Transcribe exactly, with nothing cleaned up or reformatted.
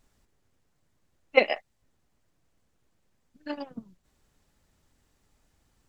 で、